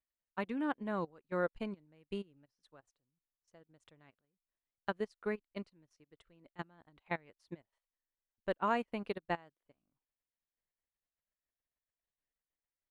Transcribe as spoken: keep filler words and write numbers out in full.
"I do not know what your opinion may be, Missus Weston," said Mister Knightley, "of this great intimacy between Emma and Harriet Smith, but I think it a bad thing."